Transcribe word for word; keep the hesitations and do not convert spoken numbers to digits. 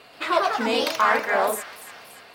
Help make our girls